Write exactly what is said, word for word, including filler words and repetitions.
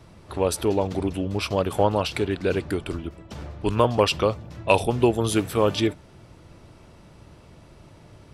Kvasiti olan qurudulmuş marixuana aşkar edilərək götürülüb. Bundan başqa, Axundovun Zülfü Hacıyev